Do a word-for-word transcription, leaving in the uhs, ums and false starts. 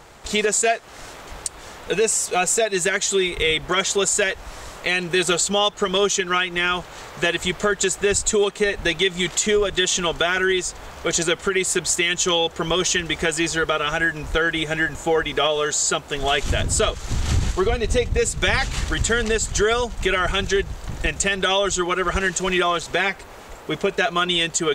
Kita set. This uh, set is actually a brushless set, and there's a small promotion right now that if you purchase this toolkit, they give you two additional batteries, which is a pretty substantial promotion because these are about one hundred thirty, one hundred forty dollars, something like that. So we're going to take this back, return this drill, get our one hundred ten dollars or whatever, one hundred twenty dollars back. We put that money into a